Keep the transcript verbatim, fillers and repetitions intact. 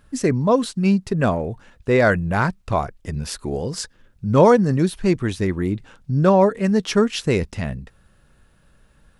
They most need to know they are not taught in the schools, nor in the newspapers they read, nor in the church they attend.